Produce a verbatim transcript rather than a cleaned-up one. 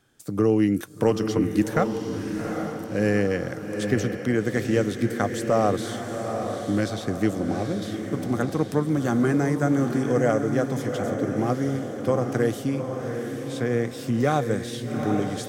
στο growing project on GitHub. Ε, σκέψου ότι πήρε δέκα χιλιάδες GitHub stars μέσα σε δύο εβδομάδες. Το μεγαλύτερο πρόβλημα για μένα ήταν ότι, ωραία, παιδιά, το έφτιαξα αυτό το ρημάδι, τώρα τρέχει σε χιλιάδες υπολογιστές.